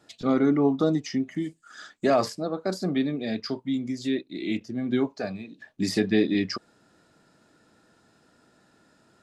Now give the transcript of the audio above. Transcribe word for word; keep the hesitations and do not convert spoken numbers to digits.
İhtimal öyle oldu hani çünkü ya aslına bakarsın benim e, çok bir İngilizce e eğitimim de yoktu hani lisede e, çok